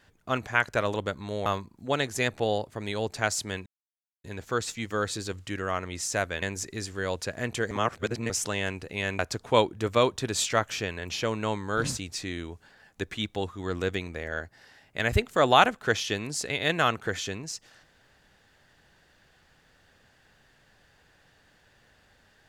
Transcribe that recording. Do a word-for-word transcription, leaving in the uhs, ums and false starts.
unpack that a little bit more. Um, one example from the Old Testament, in the first few verses of Deuteronomy seven, commands Israel to enter this land and uh, to, quote, devote to destruction and show no mercy to the people who were living there. And I think for a lot of Christians and non-Christians,